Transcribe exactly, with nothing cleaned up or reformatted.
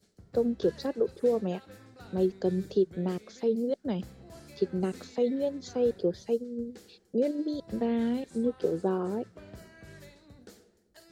Tông kiểm soát độ chua mày ạ. Mày cần thịt nạc xay nhuyễn này. Thịt nạc xay nhuyễn, xay kiểu xay nhuyễn mịn ra ấy, như kiểu giò ấy.